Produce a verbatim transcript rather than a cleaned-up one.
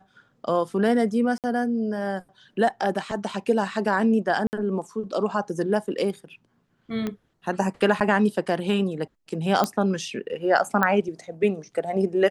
آه، فلانة دي مثلًا لأ، ده حد حكى لها حاجة عني، ده أنا اللي المفروض أروح أعتذر لها في الآخر. إمم. حد حكى لها حاجة عني فكرهاني، لكن هي أصلًا مش هي أصلًا عادي بتحبني، مش كرهاني لله